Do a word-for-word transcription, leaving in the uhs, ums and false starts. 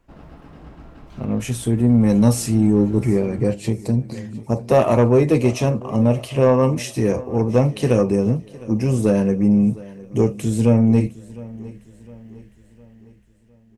Sana bir şey söyleyeyim mi? Nasıl iyi olur ya gerçekten. Hatta arabayı da geçen Anar kiralamıştı ya. Oradan kiralayalım. Ucuz da yani bin dört yüz lira mı ne